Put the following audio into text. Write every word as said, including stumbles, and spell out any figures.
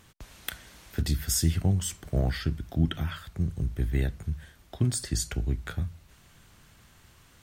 Für die Versicherungsbranche begutachten und bewerten Kunsthistoriker